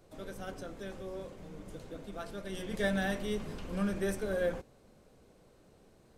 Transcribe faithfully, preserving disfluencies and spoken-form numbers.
के साथ चलते हैं तो जबकि भाजपा का ये भी कहना है कि उन्होंने देश का